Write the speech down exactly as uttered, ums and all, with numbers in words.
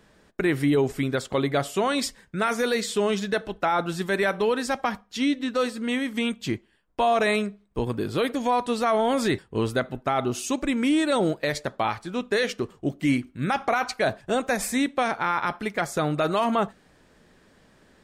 Previa o fim das coligações nas eleições de deputados e vereadores a partir de dois mil e vinte. Porém, por dezoito votos a onze, os deputados suprimiram esta parte do texto, o que, na prática, antecipa a aplicação da norma